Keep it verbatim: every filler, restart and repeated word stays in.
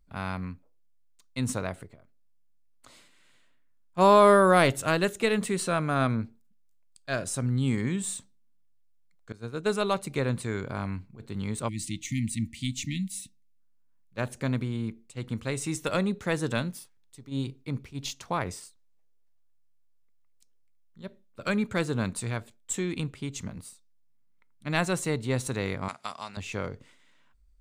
um, in South Africa. All right, uh, let's get into some um, uh, some news, because there's a lot to get into um, with the news. Obviously, Trump's impeachment, that's going to be taking place. He's the only president to be impeached twice. Yep, the only president to have two impeachments. And as I said yesterday on, on the show,